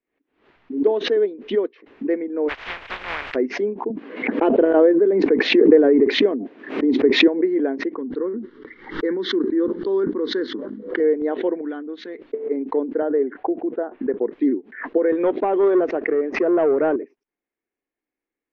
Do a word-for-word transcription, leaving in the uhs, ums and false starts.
doce veintiocho de mil novecientos noventa y cinco, a través de la inspección de la Dirección de Inspección, Vigilancia y Control, hemos surtido todo el proceso que venía formulándose en contra del Cúcuta Deportivo por el no pago de las acreencias laborales,